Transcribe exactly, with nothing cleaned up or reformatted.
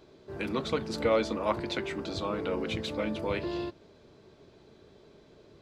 It looks like this guy's an architectural designer, which explains why he